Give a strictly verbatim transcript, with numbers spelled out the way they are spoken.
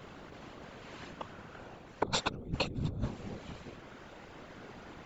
постройки в